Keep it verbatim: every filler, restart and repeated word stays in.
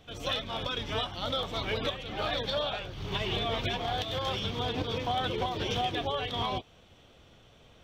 Say my buddy's right. I know. So we got to go. Hey, you want to go? Fire department trying to work on.